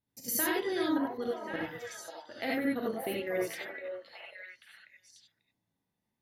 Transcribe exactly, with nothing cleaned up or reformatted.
It's decidedly on the political left, but every public figure is tired.